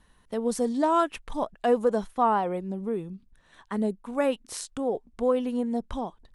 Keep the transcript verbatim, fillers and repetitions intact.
There was a large pot over the fire in the room, and a great stork boiling in the pot,